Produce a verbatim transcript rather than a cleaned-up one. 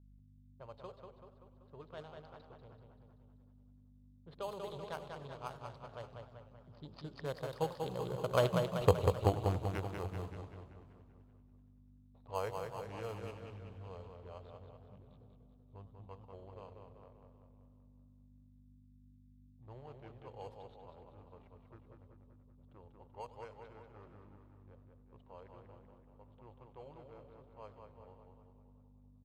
Nummer to. Solbriller og træskoting. Nu står du ved indgang til mineralvarsfabrik. I din tid til at tage trukfinder ud af fabrikken. Drik fra mere end nitten halvfjerds. hundrede kroner. Nogle af dem, der ofte strækkede, var selvfølgelig. Det var for godt vejr til at køre ud. Så strækkede man. Og det var for dårligt vejr til at strække.